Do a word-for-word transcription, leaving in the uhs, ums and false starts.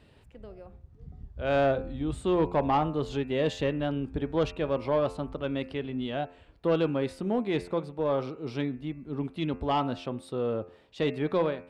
Daugiau. Jūsų komandos žaidėjas šiandien pribloškė varžovės antrame kėlinyje tolimais smūgiais. Koks buvo rungtynių planas šioms, šiai dvikovai?